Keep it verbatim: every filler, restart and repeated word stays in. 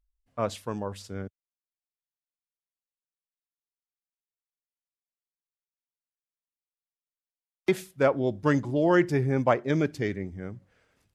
us from our sin. Life that will bring glory to Him by imitating Him.